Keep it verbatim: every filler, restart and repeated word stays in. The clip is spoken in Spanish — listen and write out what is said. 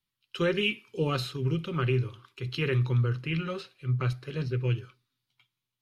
Tweedy o a su bruto marido, que quieren convertirlos en pasteles de pollo.